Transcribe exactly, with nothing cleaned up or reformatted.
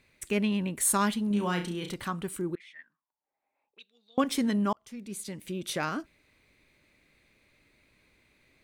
It's getting an exciting new idea to come to fruition. It will launch in the not too distant future.